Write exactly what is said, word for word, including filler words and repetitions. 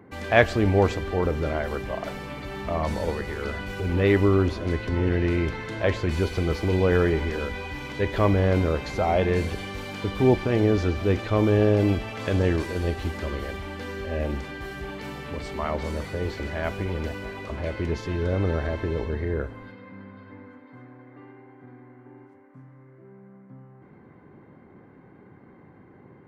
Actually more supportive than I ever thought um, over here. The neighbors and the community, actually just in this little area here, they come in, they're excited. The cool thing is, is they come in and they, and they keep coming in. And with smiles on their face and happy, and I'm happy to see them and they're happy that we're here.